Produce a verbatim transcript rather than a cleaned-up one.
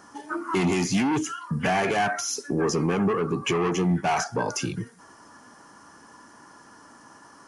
In his youth, Bagapsh was a member of the Georgian basketball team.